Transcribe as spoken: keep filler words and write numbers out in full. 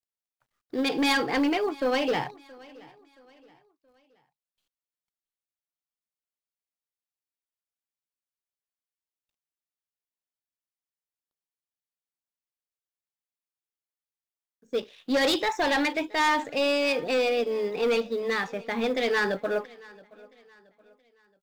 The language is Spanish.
Me, me, a mí me gustó bailar. Sí, y ahorita solamente estás eh, en, en el gimnasio, estás entrenando, por lo que